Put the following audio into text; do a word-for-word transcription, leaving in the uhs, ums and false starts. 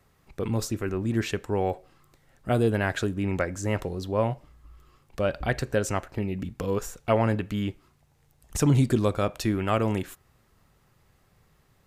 but mostly for the leadership role rather than actually leading by example as well. But I took that as an opportunity to be both. I wanted to be someone he could look up to, not only